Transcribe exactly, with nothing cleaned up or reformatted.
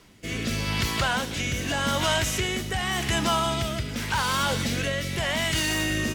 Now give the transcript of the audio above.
紛らわしてても溢れてる